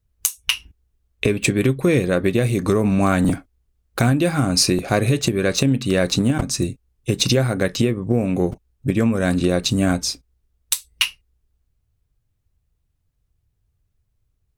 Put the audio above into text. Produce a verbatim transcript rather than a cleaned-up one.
Ebicu birikwera biri ahaiguru omu mwanya, kandi ahansi hariho ekibira ky'emiti ya kinyaatsi ekiri ahagati y'ebibungo biri omu rangi ya kinyaatsi.